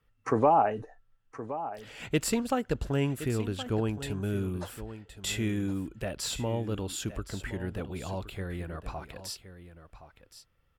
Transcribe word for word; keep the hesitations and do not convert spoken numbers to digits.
provide. Provide. It seems like the playing field is going to move to that small little supercomputer that we all carry in our pockets.